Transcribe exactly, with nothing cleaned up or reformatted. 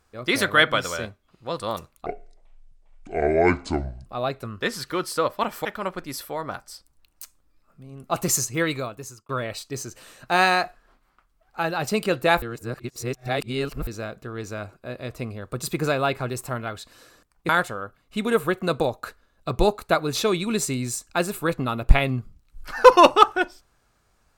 Okay, These are great, by the see. way. Well done. I liked them. I liked them. This is good stuff. What a fuck coming up with these formats. I mean, oh, this is here you go. This is great. This is, uh, and I think you'll definitely there is a there is a, a, a thing here. But just because I like how this turned out, Arthur, he would have written a book, a book that will show Ulysses as if written on a pen.